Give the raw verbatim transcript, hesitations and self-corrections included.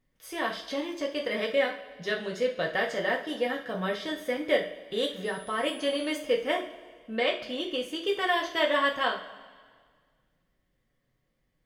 से आश्चर्यचकित रह गया जब मुझे पता चला कि यह कमर्शियल सेंटर एक व्यापारिक जिले में स्थित है। मैं ठीक इसी की तलाश कर रहा था।